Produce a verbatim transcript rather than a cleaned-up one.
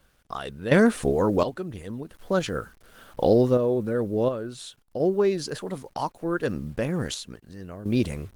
I therefore welcomed him with pleasure, although there was always a sort of awkward embarrassment in our meeting.